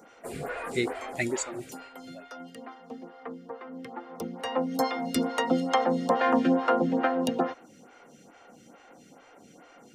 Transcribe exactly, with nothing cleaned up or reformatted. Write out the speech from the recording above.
Okay, thank you so much. Bye.